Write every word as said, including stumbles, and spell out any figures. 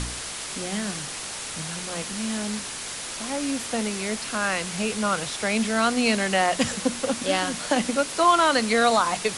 Yeah. And I'm like, man, why are you spending your time hating on a stranger on the internet? Yeah. Like, what's going on in your life?